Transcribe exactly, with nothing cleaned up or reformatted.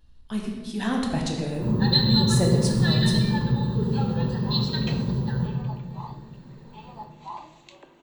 I think you had better go, said Miss Cruelty.